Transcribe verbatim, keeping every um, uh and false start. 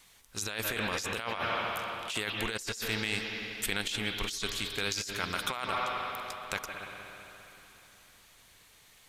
Zda je firma zdravá, či jak bude se svými finančními prostředky, které získá, nakládat, tak